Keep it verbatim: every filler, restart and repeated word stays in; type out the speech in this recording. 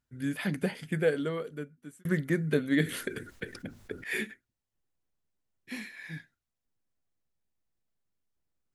بيضحك ضحك كده اللي هو ده انت سيبك جدا بجد.